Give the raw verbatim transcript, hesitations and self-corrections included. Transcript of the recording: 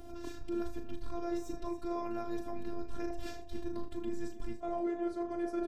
de la fête du travail, c'est encore la réforme des retraites qui était dans tous les esprits. Alors oui, bien sûr qu'on est